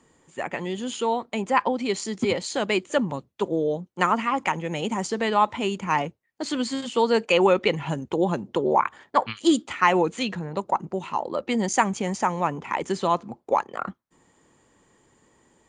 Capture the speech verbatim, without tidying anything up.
啊，感觉就是说，哎，你在 O T 的世界设备这么多，然后他感觉每一台设备都要配一台，那是不是说这个给我变很多很多啊？那一台我自己可能都管不好了，变成上千上万台，这时候要怎么管啊？